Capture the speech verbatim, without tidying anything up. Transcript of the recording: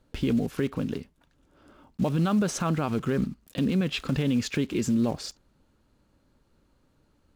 appear more frequently. While the numbers sound rather grim, an image containing streak isn't lost.